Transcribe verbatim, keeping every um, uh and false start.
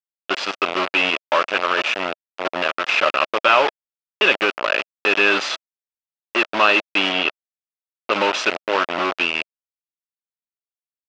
this is the movie our generation will never shut up about, in a good way. It is, it might be the most important movie